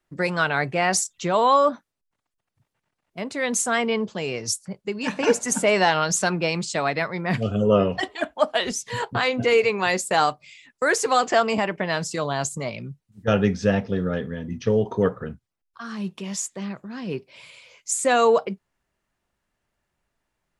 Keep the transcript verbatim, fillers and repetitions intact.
bring on our guest, Joel. Enter and sign in, please. They, they used to say that on some game show. I don't remember. Oh, hello. What it was. I'm dating myself. First of all, tell me how to pronounce your last name. You got it exactly right, Randy. Joel Corcoran. I guessed that right. So